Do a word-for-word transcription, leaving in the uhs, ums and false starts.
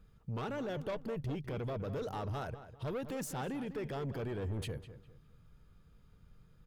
મારા લેપટોપને ઠીક કરવા બદલ આભાર. હવે તે સારી રીતે કામ કરી રહ્યું છે.